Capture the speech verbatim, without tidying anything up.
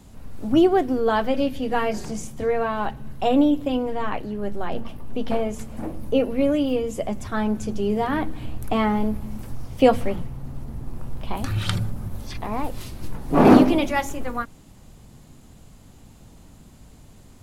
We would love it if you guys just threw out anything that you would like, because it really is a time to do that, and feel free. Okay? All right. And you can address either one.